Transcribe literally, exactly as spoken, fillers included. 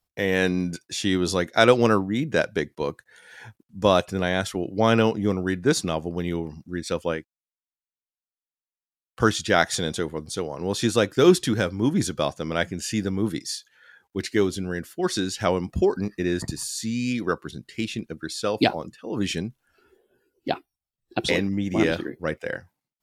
And she was like, I don't want to read that big book. But then I asked her, well, why don't you want to read this novel when you read stuff like Percy Jackson and so forth and so on? Well, she's like, those two have movies about them and I can see the movies, which goes and reinforces how important it is to see representation of yourself yeah. on television. Yeah, absolutely. And media right there.